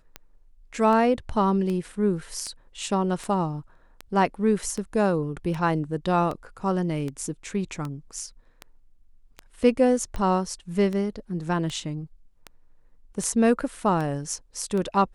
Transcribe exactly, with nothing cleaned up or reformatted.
Dried palm-leaf roofs shone afar, like roofs of gold behind the dark colonnades of tree trunks. Figures passed vivid and vanishing. The smoke of fires stood up